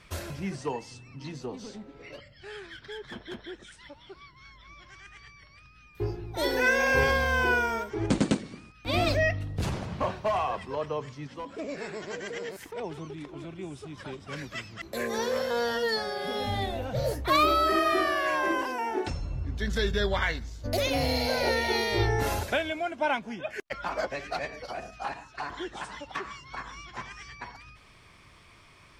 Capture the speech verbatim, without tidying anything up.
Jesus, Jesus. Blood of Jesus. Eh, aujourd'hui, aujourd'hui aussi, c'est un autre jour. You think so they're wise? Eh, le monde part en couille.